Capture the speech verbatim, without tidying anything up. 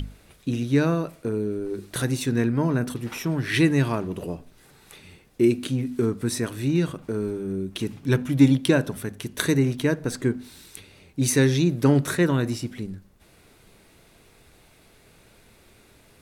il y a euh, traditionnellement l'introduction générale au droit, et qui euh, peut servir, euh, qui est la plus délicate en fait, qui est très délicate parce que il s'agit d'entrer dans la discipline.